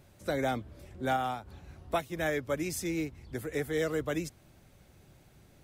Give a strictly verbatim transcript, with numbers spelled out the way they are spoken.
Instagram, la página de Parisi, de F R Parisi.